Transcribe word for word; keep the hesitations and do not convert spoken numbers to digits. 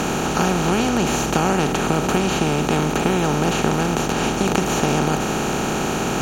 I've really started to appreciate imperial measurements. You could say I'm a